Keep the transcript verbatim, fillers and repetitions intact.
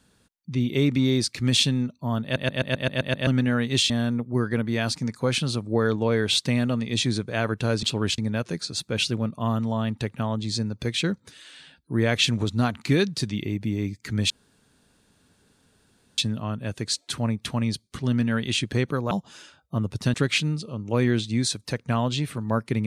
the A B A's Commission on Preliminary Issues, and we're going to be asking the questions of where lawyers stand on the issues of advertising, restricting, and ethics, especially when online technology is in the picture. The reaction was not good to the A B A Commission on Ethics twenty twenty's preliminary issue paper on the potential restrictions on lawyers' use of technology for marketing